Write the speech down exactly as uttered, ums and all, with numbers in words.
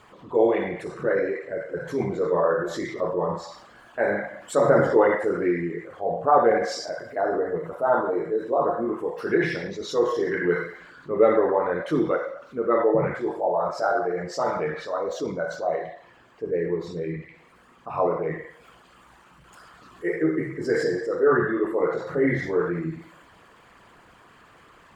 going to pray at the tombs of our deceased loved ones, and sometimes going to the home province, at gathering with the family. There's a lot of beautiful traditions associated with November first and two, but November first and two fall on Saturday and Sunday, so I assume that's why today was made a holiday. It, it, as I say, it's a very beautiful, it's a praiseworthy